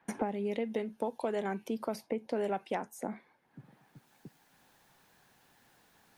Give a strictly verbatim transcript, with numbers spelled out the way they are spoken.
Trasparire ben poco dell'antico aspetto della piazza.